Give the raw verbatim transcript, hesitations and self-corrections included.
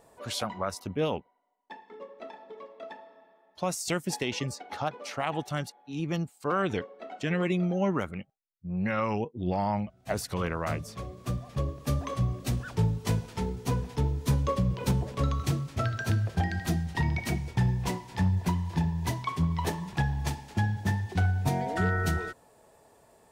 percent less to build. Plus, surface stations cut travel times even further, generating more revenue. No long escalator rides.